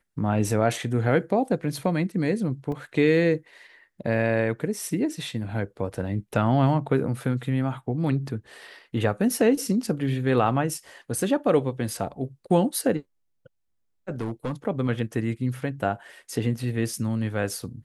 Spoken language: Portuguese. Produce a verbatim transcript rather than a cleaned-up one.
Mas eu acho que do Harry Potter, principalmente mesmo, porque é, eu cresci assistindo Harry Potter, né? Então é uma coisa, um filme que me marcou muito. E já pensei, sim, sobre viver lá, mas você já parou para pensar o quão seria, o quanto problema a gente teria que enfrentar se a gente vivesse num universo